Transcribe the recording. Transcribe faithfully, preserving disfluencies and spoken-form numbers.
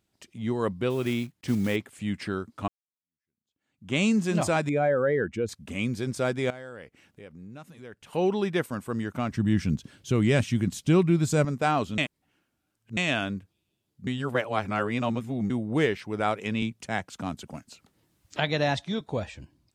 your ability to make future contributions. Gains inside no. the I R A are just gains inside the I R A. They have nothing. They're totally different from your contributions. So, yes, you can still do the seven thousand dollars and be your you wish without any tax consequence. I got to ask you a question.